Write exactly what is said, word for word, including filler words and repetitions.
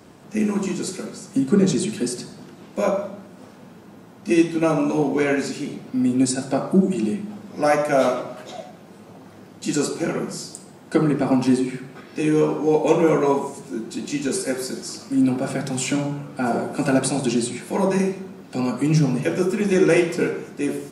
They know Jesus Christ. Ils connaissent Jésus-Christ. But they do not know where is he. Mais ils ne savent pas où il est. Like uh, Jesus' parents. Comme les parents de Jésus. They were unaware of Jesus' absence. Ils n'ont pas fait attention à, quant à l'absence de Jésus. For a day. Pendant une journée. After three days later, they